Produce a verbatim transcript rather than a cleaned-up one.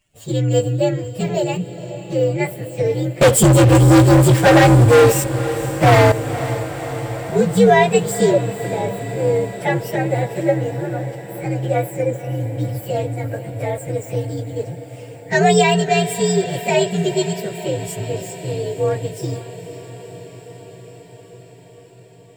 filmlerinde muhtemelen e, nasıl söyleyeyim kaçıncı bir yedinci falandır. E, bu civarda bir şey olması lazım. E, tam şu anda hatırlamıyorum ama sana biraz sonra söyleyeyim. Bilgisayarından bakıp daha sonra söyleyebilirim. Ama yani ben şeyi Esaretin Bedeli çok sevmişimdir. E, bu oradaki